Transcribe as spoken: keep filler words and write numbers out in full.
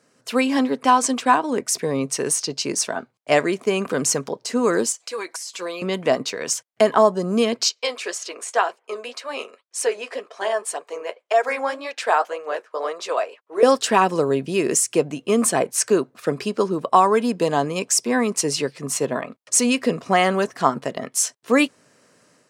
three hundred thousand travel experiences to choose from. Everything from simple tours to extreme adventures, and all the niche, interesting stuff in between. So you can plan something that everyone you're traveling with will enjoy. Real traveler reviews give the inside scoop from people who've already been on the experiences you're considering, so you can plan with confidence. Free